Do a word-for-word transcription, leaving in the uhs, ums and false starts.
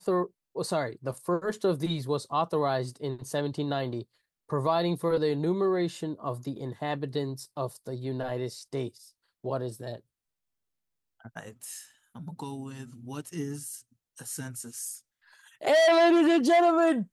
oh, sorry, the first of these was authorized in seventeen ninety, providing for the enumeration of the inhabitants of the United States. What is that? All right. I'm gonna go with what is a census? Hey, ladies and gentlemen,